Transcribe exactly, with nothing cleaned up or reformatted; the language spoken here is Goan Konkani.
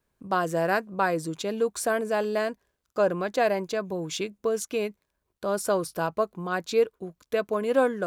बाजारांत बायजूचें लुकसाण जाल्ल्यान कर्मचाऱ्यांचे भौशीक बसकेंत तो संस्थापक माचयेर उक्तेपणीं रडलो.